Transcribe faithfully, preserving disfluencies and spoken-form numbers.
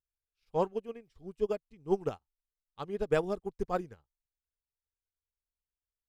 সর্বজনীন শৌচাগারটি নোংরা। আমি এটা ব্যবহার করতে পারি না।